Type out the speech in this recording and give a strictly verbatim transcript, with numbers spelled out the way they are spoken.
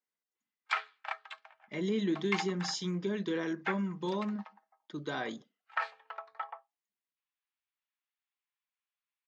Elle est le deuxième single de l'album Born to Die.